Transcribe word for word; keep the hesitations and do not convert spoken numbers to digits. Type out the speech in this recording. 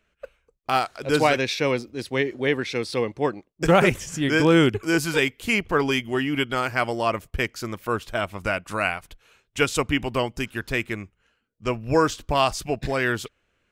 Uh, That's why a, this show is this wa waiver show is so important. Right, so you're this, glued. This is a keeper league where you did not have a lot of picks in the first half of that draft, just so people don't think you're taking the worst possible players